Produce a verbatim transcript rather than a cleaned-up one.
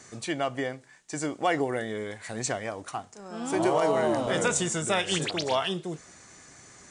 你去那边，就是外国人也很想要看，所以就外国人。哎，这其实在印度啊，印度。